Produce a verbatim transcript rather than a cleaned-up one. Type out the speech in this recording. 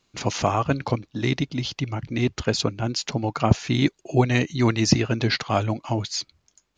Verfahren kommt lediglich die Magnetresonanztomographie ohne ionisierende Strahlung aus.